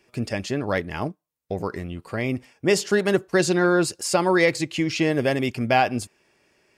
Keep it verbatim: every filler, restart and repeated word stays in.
contention right now over in Ukraine. Mistreatment of prisoners, summary execution of enemy combatants.